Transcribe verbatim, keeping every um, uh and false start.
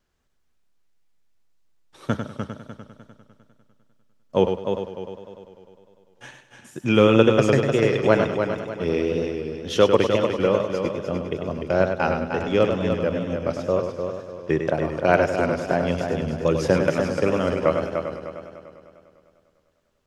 Oh, oh, oh. Lo, lo que pasa es que, bueno, bueno, eh, yo por ejemplo, si te tengo que contar, anteriormente a mí me pasó de trabajar hace unos años en un call center, no sé si alguna vez trabajaste.